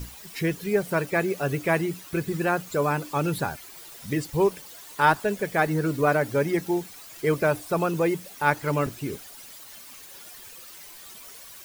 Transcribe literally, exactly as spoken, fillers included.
क्षेत्रीय सरकारी अधिकारी पृथ्वीराज चौहान अनुसार विस्फोट आतङ्ककारीहरूद्वारा गरिएको एउटा समन्वयित आक्रमण थियो।